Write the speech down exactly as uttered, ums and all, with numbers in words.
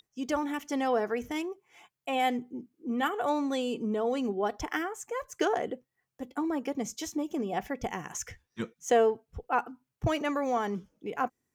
You don't have to know everything. And not only knowing what to ask, that's good, but oh my goodness, just making the effort to ask. Yep. So uh, point number one,